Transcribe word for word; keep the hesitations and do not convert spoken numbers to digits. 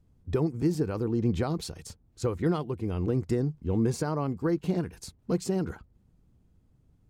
Don't visit other leading job sites. So if you're not looking on LinkedIn, you'll miss out on great candidates like Sandra.